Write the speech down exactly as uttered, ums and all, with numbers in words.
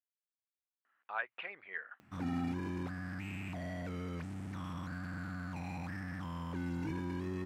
I came here.